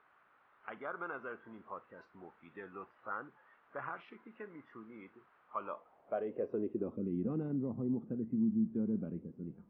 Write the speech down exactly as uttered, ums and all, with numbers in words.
اگر به نظرتون این پادکست مفیده، لطفاً به هر شکلی که میتونید، حالا برای کسانی که داخل ایرانن راههای مختلفی وجود داره، برای کسانی که